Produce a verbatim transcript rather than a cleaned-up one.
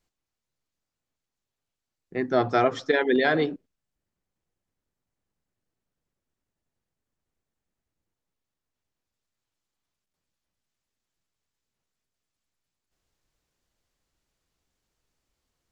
انت ما بتعرفش تعمل يعني؟